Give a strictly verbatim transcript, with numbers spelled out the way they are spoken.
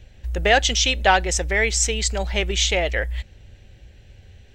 The Belgian Sheepdog is a very seasonal heavy shedder.